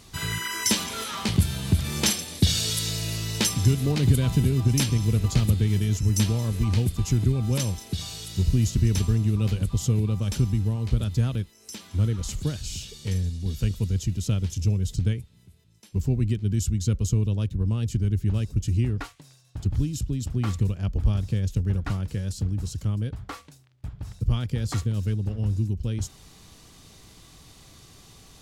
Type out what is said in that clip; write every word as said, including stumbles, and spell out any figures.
Good morning, good afternoon, good evening, whatever time of day it is where you are. We hope that you're doing well. We're pleased to be able to bring you another episode of I Could Be Wrong, but I Doubt It. My name is Fresh, and we're thankful that you decided to join us today. Before we get into this week's episode, I'd like to remind you that if you like what you hear, to please, please, please go to Apple Podcasts and rate our podcast and leave us a comment. The podcast is now available on Google Play.